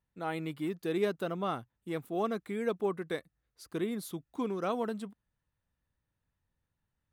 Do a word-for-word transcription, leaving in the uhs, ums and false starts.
நான் இன்னிக்கு தெரியாத்தனமா என் ஃபோன கீழ போட்டுட்டேன், ஸ்கிரீன் சுக்கு நூறா உடைஞ்சு